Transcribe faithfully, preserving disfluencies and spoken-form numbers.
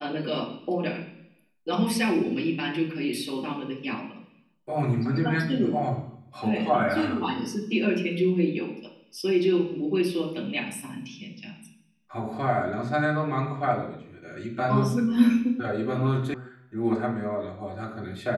呃那个 order，然后下午我们一般就可以收到那个药了。哦，你们那边那最哦，好对，那最快呀，晚也是第二天就会有的，所以就不会说等两三天这样子。好快啊，两三天都蛮快的，我觉得一般都哦，是，是吗？对，一般都是这，如果他没有的话，他可能下。